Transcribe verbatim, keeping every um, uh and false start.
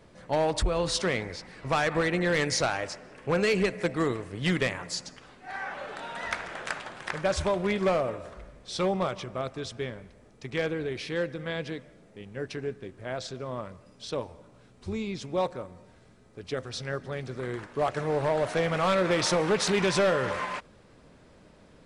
All twelve strings vibrating your insides. When they hit the groove, you danced. And that's what we love so much about this band. Together they shared the magic, they nurtured it, they passed it on. So, please welcome the Jefferson Airplane to the Rock and Roll Hall of Fame, an honor they so richly deserve.